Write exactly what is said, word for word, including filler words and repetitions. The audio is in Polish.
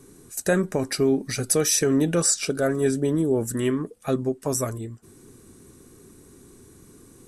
Wtem poczuł, że coś się niedostrzegalnie zmieniło w nim albo poza nim.